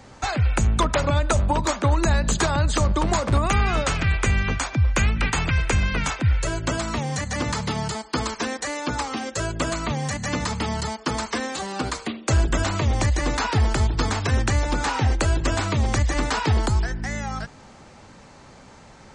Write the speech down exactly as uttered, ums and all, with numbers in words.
కొట్టరా డబ్బు కొట్టు లెట్స్ డాన్స్ ఒట్టు మొట్టు